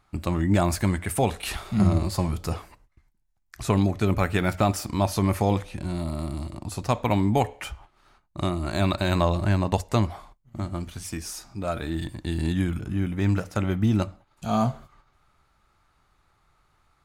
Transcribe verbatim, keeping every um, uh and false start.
Utan det var ju ganska mycket folk mm. eh, som var ute. Så de åkte till en parkeringsplats, massor med folk. Eh, och så tappade de bort eh, en, ena, ena dottern. Eh, precis där i, i jul, julvimlet, eller vid bilen. Ja.